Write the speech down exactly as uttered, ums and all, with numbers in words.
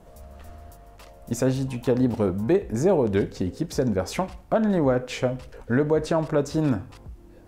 Il s'agit du calibre B zéro deux qui équipe cette version OnlyWatch. Le boîtier en platine